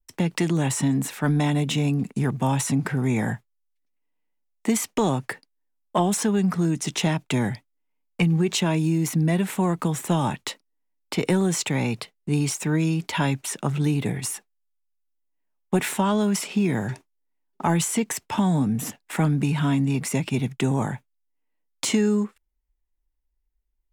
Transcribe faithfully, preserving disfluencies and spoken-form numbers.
unexpected lessons for managing your boss and career. This book also includes a chapter in which I use metaphorical thought to illustrate these three types of leaders. What follows here are six poems from Behind the Executive Door, two